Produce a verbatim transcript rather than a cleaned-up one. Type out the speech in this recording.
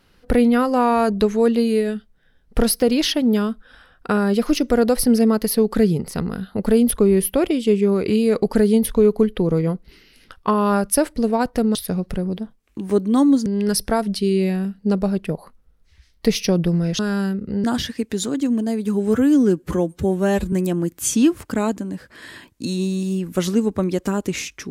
Прийняла доволі просте рішення. Я хочу передовсім займатися українцями, українською історією і українською культурою. А це впливатиме з цього приводу? В одному з... Насправді, на багатьох. Ти що думаєш? В наших епізодів ми навіть говорили про повернення митців вкрадених. І важливо пам'ятати, що